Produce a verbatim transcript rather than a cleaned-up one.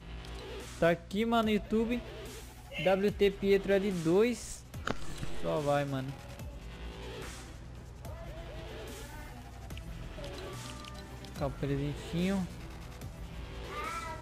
Tá aqui, mano, YouTube. W T Pietro L dois. Só vai, mano. Tá o presentinho.